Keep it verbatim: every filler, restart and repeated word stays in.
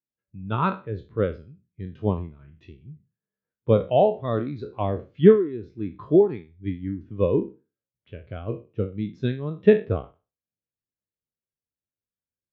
not as present in twenty nineteen, but all parties are furiously courting the youth vote. Check out Jagmeet Singh on TikTok.